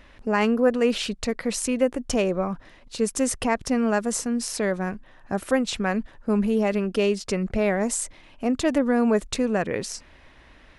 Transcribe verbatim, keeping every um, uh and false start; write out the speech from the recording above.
Languidly she took her seat at the table, just as Captain Levison's servant, a Frenchman whom he had engaged in Paris, entered the room with two letters.